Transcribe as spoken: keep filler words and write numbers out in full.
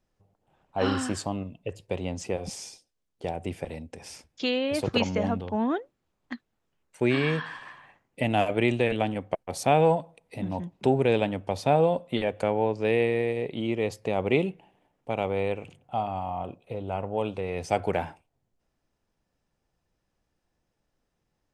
Ahí sí ¡Ah! son experiencias ya diferentes. ¿Qué? Es otro ¿Fuiste a mundo. Japón? Fui en abril del año pasado, en Ujú. octubre del año pasado y acabo de ir este abril para ver ah, el árbol de Sakura.